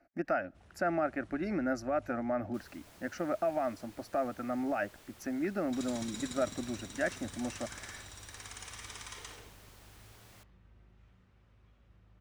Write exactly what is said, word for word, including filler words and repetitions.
Вітаю! Це Маркер подій, мене звати Роман Гурський. Якщо ви авансом поставите нам лайк під цим відео, ми будемо відверто дуже вдячні, тому що